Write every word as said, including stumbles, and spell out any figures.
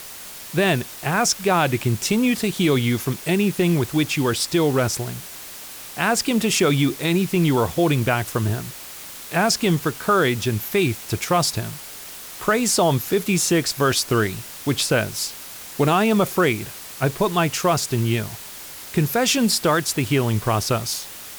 Then, ask God to continue to heal you from anything with which you are still wrestling. Ask Him to show you anything you are holding back from Him. Ask Him for courage and faith to trust Him. Pray Psalm fifty-six verse three, which says, "When I am afraid, I put my trust in you." Confession starts the healing process.